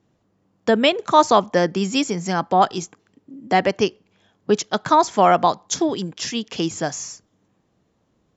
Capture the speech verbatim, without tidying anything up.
The main cause of the disease in Singapore is diabetes, which accounts for about two in three cases.